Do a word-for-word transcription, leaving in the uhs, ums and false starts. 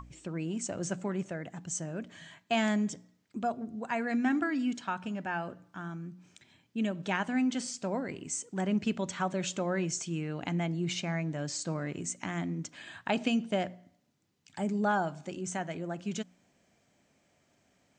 three, so it was the forty-third episode. And but I remember you talking about, um, you know, gathering just stories, letting people tell their stories to you, and then you sharing those stories. And I think that I love that you said that. You're like, you just